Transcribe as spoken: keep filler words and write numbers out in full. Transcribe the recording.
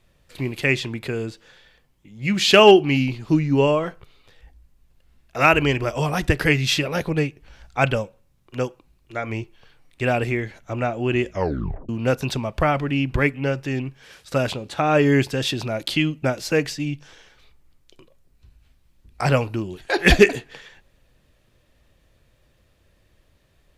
communication, because you showed me who you are. A lot of men be like, oh, I like that crazy shit. I like when they, I don't. Nope, not me. Get out of here. I'm not with it. Oh. Do nothing to my property, break nothing, slash no tires. That shit's not cute, not sexy. I don't do it.